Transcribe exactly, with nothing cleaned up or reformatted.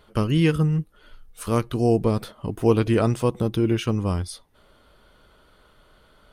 Parieren? Fragt Robert, obwohl er die Antwort natürlich schon weiß.